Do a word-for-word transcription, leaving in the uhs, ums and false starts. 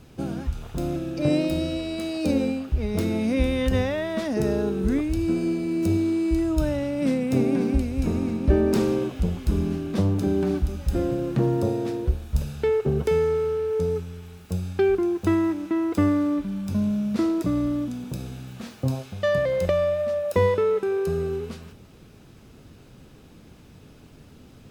in every way.